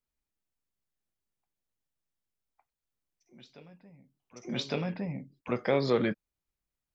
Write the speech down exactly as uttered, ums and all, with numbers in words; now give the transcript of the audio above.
Mas também tem, por acaso, olha,